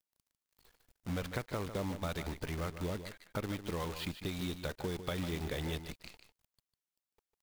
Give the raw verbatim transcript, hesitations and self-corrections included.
Merkatal ganbaren pribatuak arbitro auzitegietako epaileen gainetik.